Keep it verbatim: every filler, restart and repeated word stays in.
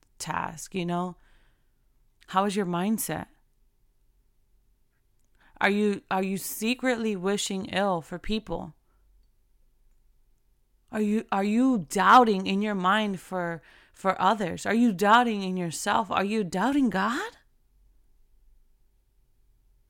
task, you know? How is your mindset? Are you are you secretly wishing ill for people? Are you are you doubting in your mind for for others? Are you doubting in yourself? Are you doubting God?